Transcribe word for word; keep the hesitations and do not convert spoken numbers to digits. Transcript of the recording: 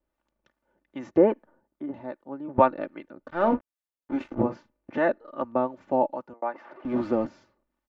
Instead, it had only one admin account, which was shared among four authorized users.